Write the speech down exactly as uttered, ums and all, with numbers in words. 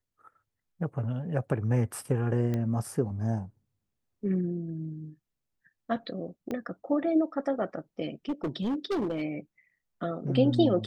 やっぱね、やっぱり目つけられますよね。うん。あと、なんか高齢の方々って結構現金で、あ、う現金を